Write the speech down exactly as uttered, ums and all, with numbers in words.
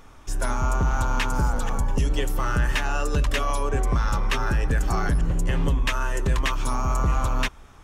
Stop. You can find hella gold in my mind and heart, in my mind and my heart.